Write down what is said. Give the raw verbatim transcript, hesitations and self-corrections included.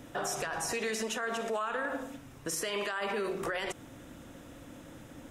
Scott Souter's in charge of water, the same guy who granted